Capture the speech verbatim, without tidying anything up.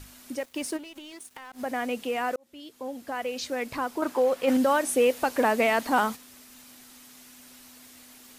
जबकि सुली deals app बनाने के आरोपी ओंकारेश्वर ठाकुर को इंदौर से पकड़ा गया था।